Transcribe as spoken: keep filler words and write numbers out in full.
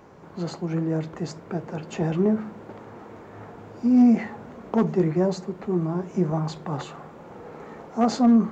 заслужили артист Петър Чернев и под диригентството на Иван Спасов. Аз съм